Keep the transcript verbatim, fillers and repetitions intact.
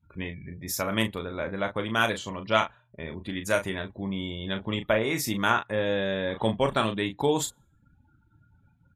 quindi il dissalamento della, dell'acqua di mare, sono già eh, utilizzate in alcuni, in alcuni paesi, ma eh, comportano dei costi